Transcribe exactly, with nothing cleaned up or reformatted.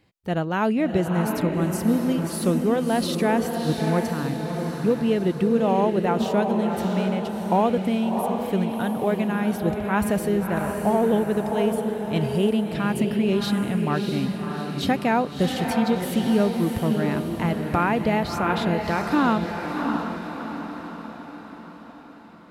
that allow your business to run smoothly so you're less stressed with more time. You'll be able to do it all without struggling to manage all the things, feeling unorganized with processes that are all over the place, and hating content creation and marketing. Check out the Strategic C E O Group program at by dash sasha dot com.